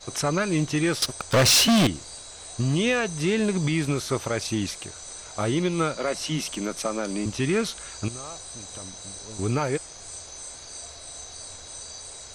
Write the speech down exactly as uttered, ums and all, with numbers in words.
Национальный интерес России, не отдельных бизнесов российских, а именно российский национальный интерес на, там, на